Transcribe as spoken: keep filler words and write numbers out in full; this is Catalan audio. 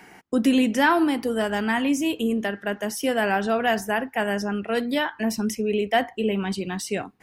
Utilitzà un mètode d'anàlisi i interpretació de les obres d'art que desenrotlla la sensibilitat i la imaginació.